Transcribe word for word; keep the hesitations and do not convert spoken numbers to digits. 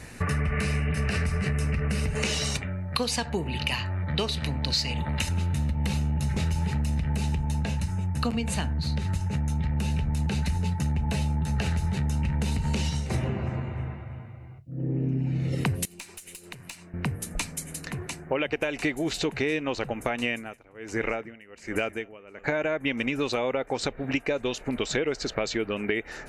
Cosa Pública dos punto cero. Comenzamos. Hola, ¿qué tal? Qué gusto que nos acompañen a través de Radio Universidad de Guadalajara. Bienvenidos ahora a Cosa Pública dos punto cero, este espacio donde